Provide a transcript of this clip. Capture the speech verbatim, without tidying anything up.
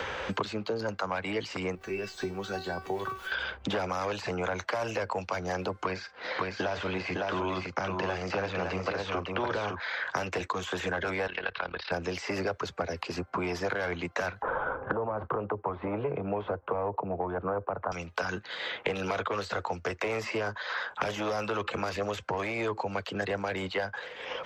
por ciento en Santa María. El siguiente día estuvimos allá por llamado del señor alcalde, acompañando pues, pues la solicitud, la solicitud ante la Agencia Nacional de Infraestructura, ante el concesionario vial de la transversal del Cisga, pues para que se pudiese rehabilitar lo más pronto posible. Hemos actuado como gobierno departamental en el marco de nuestra competencia, ayudando lo que más hemos podido con maquinaria amarilla